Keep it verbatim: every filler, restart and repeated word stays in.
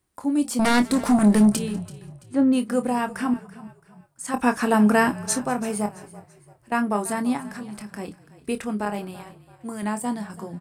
कमिटिना दुखु मोनदोंदि जोंनि गोब्राब खामानि साफा खालामग्रा सुपारभाइजार रां बावजानि आंखालनि थाखाय बेथन बारायनाया मोना जानो हागौ।